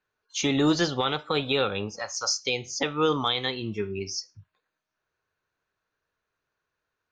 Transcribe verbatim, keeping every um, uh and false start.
She loses one of her earrings and sustains several minor injuries.